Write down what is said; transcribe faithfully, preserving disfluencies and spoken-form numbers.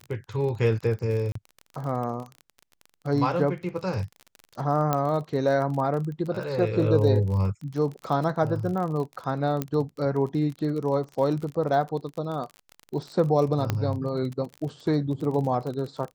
पिट्ठू खेलते थे। हाँ भाई मारम जब। पिट्टी पता है? हाँ हाँ खेला है, हम मारम पिट्टी पता अरे किसके साथ खेलते थे? वो बहुत। जो खाना खाते थे हाँ ना हम लोग, खाना जो अ, रोटी के फॉइल पेपर रैप होता था ना, उससे बॉल हाँ बनाते थे हाँ। हम लोग, एकदम उससे एक दूसरे को मारते थे, सट